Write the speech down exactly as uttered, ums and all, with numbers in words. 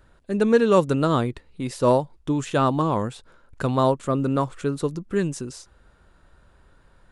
In the middle of the night, he saw two shamars come out from the nostrils of the princess.